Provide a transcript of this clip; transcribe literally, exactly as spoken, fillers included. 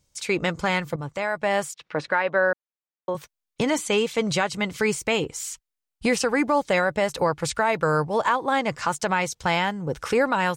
treatment plan from a therapist, prescriber, in a safe and judgment-free space. Your Cerebral therapist or prescriber will outline a customized plan with clear milestones